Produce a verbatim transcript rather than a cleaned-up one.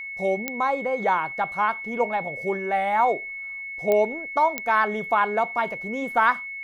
ผมไม่ได้อยากจะพักที่โรงแรมของคุณแล้วผมต้องการรีฟันแล้วไปจากที่นี่ซะ